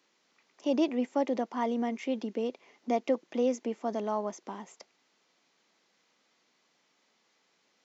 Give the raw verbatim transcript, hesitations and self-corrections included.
he did refer to the parliamentary debate that took place before the law was passed